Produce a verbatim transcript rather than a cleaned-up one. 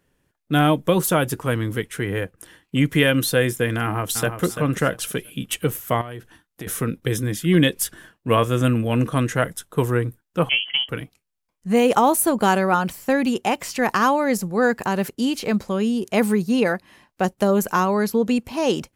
Now, both sides are claiming victory here. U P M says they now have separate contracts for each of five different business units, rather than one contract covering the whole company. They also got around thirty extra hours work out of each employee every year, but those hours will be paid,